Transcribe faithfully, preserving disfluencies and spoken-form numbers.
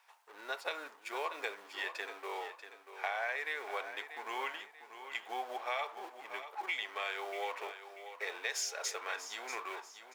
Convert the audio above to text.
natal jorngal bieten do hayre wande kudoli igobu haako ina kurli mayo woto e les asaman yiwnudo